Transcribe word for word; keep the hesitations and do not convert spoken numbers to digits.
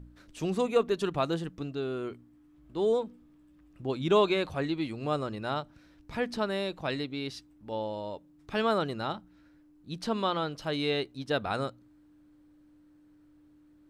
중소기업 대출을 받으실 분들도 뭐 일억에 관리비 육만 원이나 팔천에 관리비 뭐 팔만 원이나 이천만 원 차이에 이자 만원